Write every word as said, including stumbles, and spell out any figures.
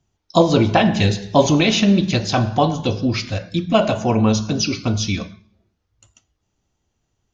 Els habitatges els uneixen mitjançant ponts de fusta i plataformes en suspensió.